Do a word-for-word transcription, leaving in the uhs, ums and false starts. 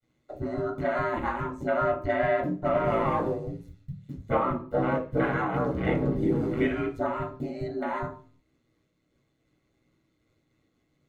Build a house of dead bones from the ground, and you, you talking loud.